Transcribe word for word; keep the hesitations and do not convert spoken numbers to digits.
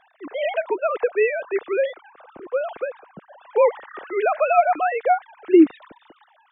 La palabra mágica, please.